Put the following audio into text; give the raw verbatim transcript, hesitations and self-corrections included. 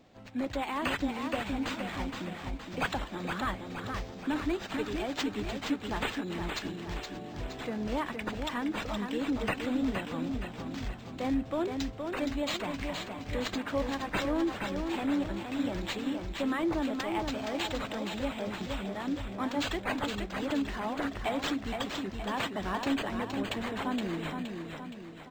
Mit der ersten Liebe Händchen halten ist doch normal. Noch nicht für die L G B T Q Plus Community. Für mehr Akzeptanz und gegen Diskriminierung. Denn bunt sind wir stärker. Durch die Kooperation von Penny und P N G, gemeinsam mit der R T L-Stiftung Wir helfen Kindern, unterstützen wir mit jedem Kauf L G B T Q Plus Beratungsangebote für Familien.